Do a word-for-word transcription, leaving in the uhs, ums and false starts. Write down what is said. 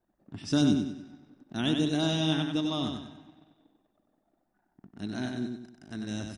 أحسنت. أعد الآية يا عبد الله. الآن